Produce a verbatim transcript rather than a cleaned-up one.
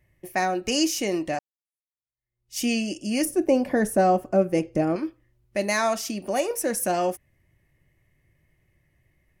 foundation does. She used to think herself a victim, but now she blames herself.